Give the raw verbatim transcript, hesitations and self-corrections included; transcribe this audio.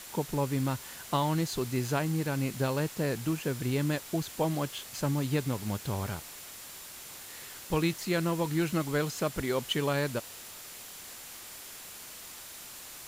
zrakoplovima, a oni su dizajnirani da lete duže vrijeme uz pomoć samo jednog motora. Policija Novog Južnog Velsa priopćila je da